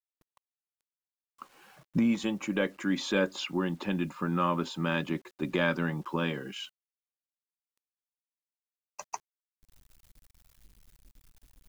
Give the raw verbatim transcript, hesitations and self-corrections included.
These introductory sets were intended for novice Magic: The Gathering players.